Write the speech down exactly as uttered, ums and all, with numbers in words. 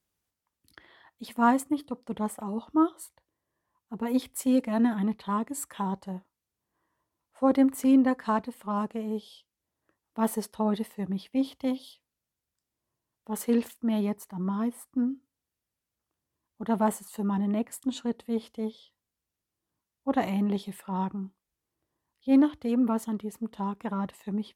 Ich weiß nicht, ob du das auch machst, aber ich ziehe gerne eine Tageskarte. Vor dem Ziehen der Karte frage ich: Was ist heute für mich wichtig? Was hilft mir jetzt am meisten? Oder was ist für meinen nächsten Schritt wichtig? Oder ähnliche Fragen, je nachdem, was an diesem Tag gerade für mich